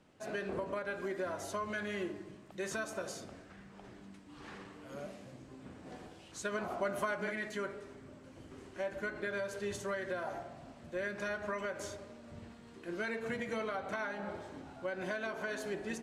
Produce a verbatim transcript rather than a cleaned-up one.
It's been bombarded with uh, so many disasters. Uh, seven point five magnitude earthquake that has destroyed uh, the entire province. And very critical uh, time when Hela faced with this